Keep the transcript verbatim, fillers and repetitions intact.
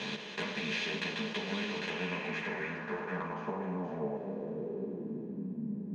capisce che tutto quello che aveva costruito erano solo illusioni.